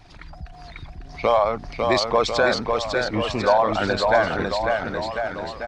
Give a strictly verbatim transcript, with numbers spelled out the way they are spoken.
This question, this question, you should all understand. understand, understand, understand.